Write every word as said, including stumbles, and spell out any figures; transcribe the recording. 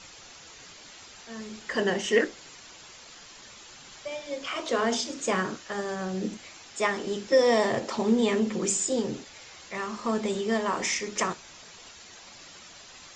嗯，可能是，但是它主要是讲，嗯，讲一个童年不幸，然后的一个老师长